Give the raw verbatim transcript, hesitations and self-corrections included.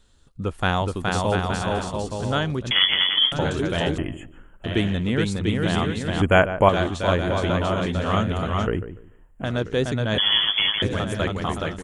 The fowls of the Saltire, a name which has advantage of being the nearest to being found to that by which they have been known in their own country, and have designated once they